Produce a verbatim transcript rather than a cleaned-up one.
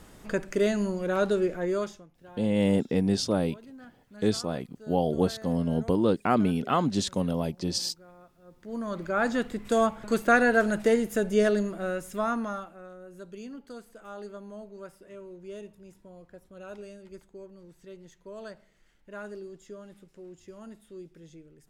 And and it's like it's like, whoa, what's going on? But look, I mean, I'm just gonna like just puno odgađati to. Ko stara ravnateljica dijelim uh, s vama uh, zabrinutost, ali vam mogu vas evo uvjeriti, mi smo kad smo radili energetsku obnovu srednje škole, radili učionicu po učionicu i preživjeli smo.